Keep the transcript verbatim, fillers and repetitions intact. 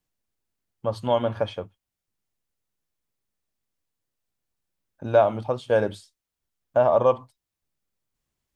مصنوع من خشب. لا، ما بتحطش فيها لبس. ها، قربت.